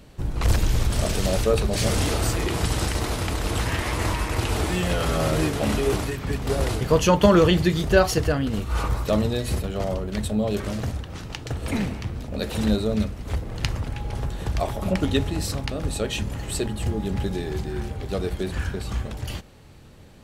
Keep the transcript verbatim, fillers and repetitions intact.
Ah, c'est dans la face, attention. Et quand tu entends le riff de guitare, c'est terminé. C'est terminé, c'est genre les mecs sont morts, il y a plein. On a clean la zone. Alors par contre le gameplay est sympa, mais c'est vrai que je suis plus habitué au gameplay des, des, on va dire des F P S plus classiques.